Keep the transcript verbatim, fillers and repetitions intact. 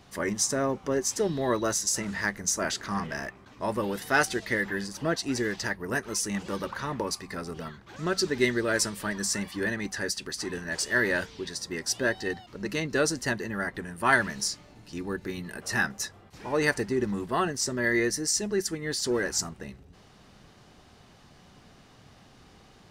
fighting style, but it's still more or less the same hack and slash combat. Although with faster characters, it's much easier to attack relentlessly and build up combos because of them. Much of the game relies on fighting the same few enemy types to proceed to the next area, which is to be expected, but the game does attempt interactive environments, keyword being attempt. All you have to do to move on in some areas is simply swing your sword at something.